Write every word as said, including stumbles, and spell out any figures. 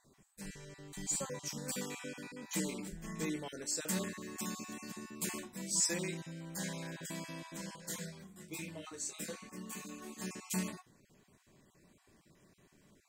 So G, B minor seven, C, B minor seven,